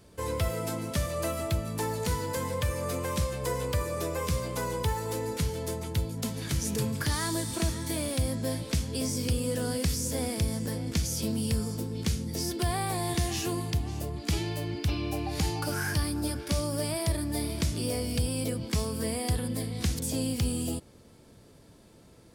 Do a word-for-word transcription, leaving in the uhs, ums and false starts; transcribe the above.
З думками про тебе і з вірою в себе сім'ю збережу. Кохання поверне, я вірю, поверне в ті війни.